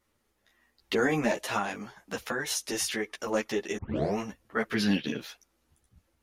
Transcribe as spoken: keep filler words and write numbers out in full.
During that time, the first district elected its own representative.